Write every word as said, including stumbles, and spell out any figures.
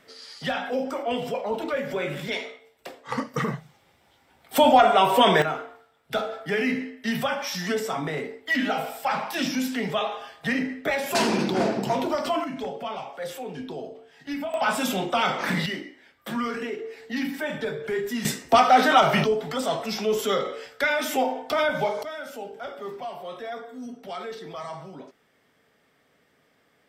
Il y a aucun, on voit, en tout cas, il ne voit rien. Faut voir l'enfant maintenant. Il va tuer sa mère. Il la fatigue jusqu'à qu'il va. Personne ne dort. En tout cas, quand lui ne dort pas, la personne ne dort. Il va passer son temps à crier, pleurer. Il fait des bêtises. Partagez la vidéo pour que ça touche nos soeurs. Quand elles sont, quand elles voient, quand elles sont, elles ne peuvent pas inventer un coup pour aller chez Marabout là.